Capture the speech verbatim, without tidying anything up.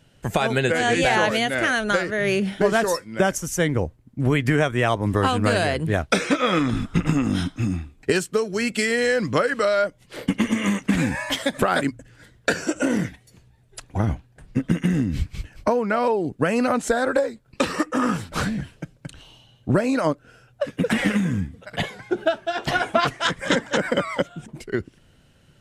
For five oh, minutes. Uh, yeah, I mean, that's that. kind of not they, very... Well, that's that. that's the single. We do have the album version oh, right here. Yeah. It's the weekend, baby. Friday. Wow. Oh, no. Rain on Saturday? Rain on... Dude.